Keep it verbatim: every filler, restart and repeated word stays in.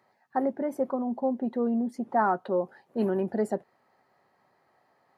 Alle prese con un compito inusitato in un'impresa